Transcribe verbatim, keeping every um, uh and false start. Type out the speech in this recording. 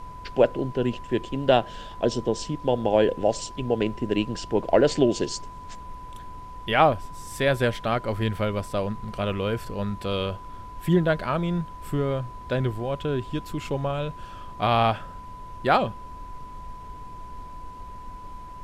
Sportunterricht für Kinder. Also da sieht man mal, was im Moment in Regensburg alles los ist. Ja, sehr, sehr stark auf jeden Fall, was da unten gerade läuft. Und äh, vielen Dank, Armin, für deine Worte hierzu schon mal. Äh, ja,